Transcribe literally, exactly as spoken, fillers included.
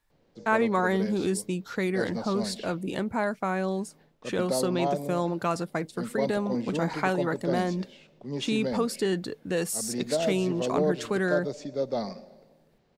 Abby Martin, who is the creator and host of the Empire Files. She also made the film Gaza Fights for Freedom, which I highly recommend. She posted this exchange on her Twitter.